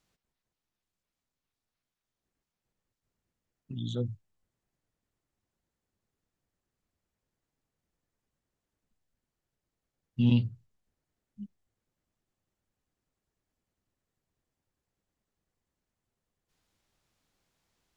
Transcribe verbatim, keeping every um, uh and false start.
بالظبط. مم.